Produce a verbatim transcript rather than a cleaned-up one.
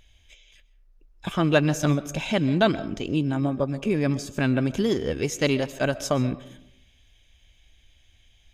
handlar nästan om att det ska hända någonting innan man bara, men gud, jag måste förändra mitt liv, istället för att som